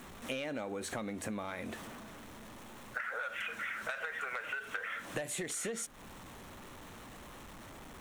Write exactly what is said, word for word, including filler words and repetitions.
Anna was coming to mind. That's, that's actually my sister. That's your sister?